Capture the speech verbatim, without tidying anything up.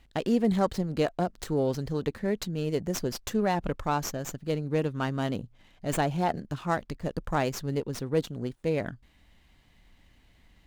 I even helped him get up tools until it occurred to me that this was too rapid a process of getting rid of my money, as I hadn't the heart to cut the price when it was originally fair.